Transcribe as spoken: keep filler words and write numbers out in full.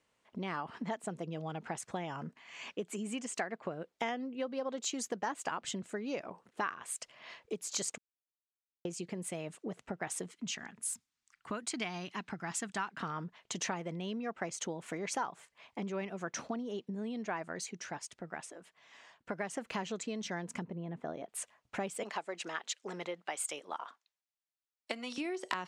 Now, that's something you'll want to press play on. It's easy to start a quote, and you'll be able to choose the best option for you fast. It's just ways you can save with Progressive Insurance. Quote today at progressive dot com to try the Name Your Price tool for yourself and join over twenty-eight million drivers who trust Progressive. Progressive Casualty Insurance Company and Affiliates. Price and coverage match limited by state law. In the years after